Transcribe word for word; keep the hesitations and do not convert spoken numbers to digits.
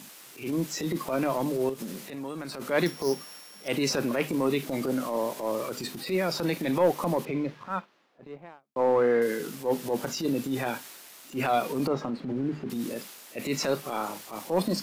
ind til det grønne område. Den måde, man så gør det på, er det så den rigtige måde, det kan man gå ind og, og, og diskutere og sådan, ikke? Men hvor kommer pengene fra? Og det er her, hvor, øh, hvor, hvor partierne de har, de har undret sig en smule, fordi at, at det er taget fra, fra forsknings